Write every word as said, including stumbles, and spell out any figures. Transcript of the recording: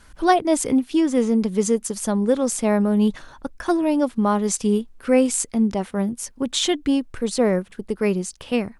Politeness infuses into visits of some little ceremony a coloring of modesty, grace, and deference, which should be preserved with the greatest care.